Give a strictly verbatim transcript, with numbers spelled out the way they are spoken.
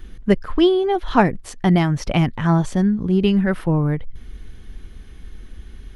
"The Queen of Hearts," announced Aunt Allison, leading her forward.